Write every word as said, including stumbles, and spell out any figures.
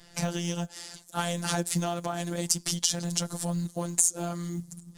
Karriere ein Halbfinale bei einem A T P Challenger gewonnen und ähm,